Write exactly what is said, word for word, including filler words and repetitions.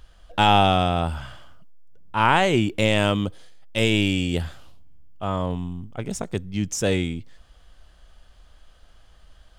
Uh, I am a, um, I guess I could, you'd say,